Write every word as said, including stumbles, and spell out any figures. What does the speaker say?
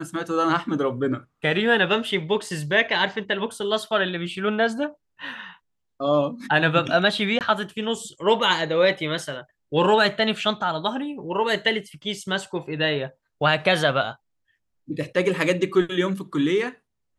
سمعته ده انا هحمد ربنا. كريم انا بمشي ببوكس سباكه، عارف انت البوكس الاصفر اللي بيشيلوه الناس ده؟ اه. انا ببقى ماشي بيه حاطط فيه نص ربع ادواتي مثلا، والربع التاني في شنطه على ظهري، والربع التالت في كيس ماسكه في ايديا، وهكذا بقى. بتحتاج الحاجات دي كل يوم في الكليه؟